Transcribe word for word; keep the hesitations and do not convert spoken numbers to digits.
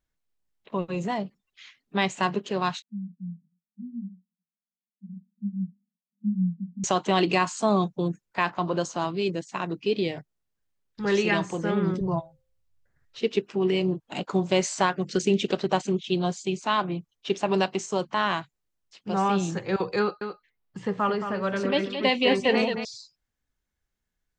Pois é. Mas sabe o que eu acho? Só tem uma ligação com o cara com a amor da sua vida, sabe? Eu queria. Uma Seria um poder ligação. muito bom. Tipo, tipo, ler, é, conversar com a pessoa, sentir o que a pessoa tá sentindo, assim, sabe? Tipo, sabe onde a pessoa tá? Tipo Nossa, assim. eu, eu, eu- você falou isso agora, eu Se bem lembrei que de uma devia ser, né? experiência.